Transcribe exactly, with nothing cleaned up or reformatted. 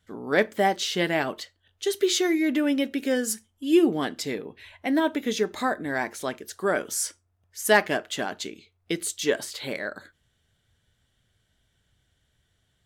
Rip that shit out. Just be sure you're doing it because you want to, and not because your partner acts like it's gross. Sack up, Chachi. It's just hair.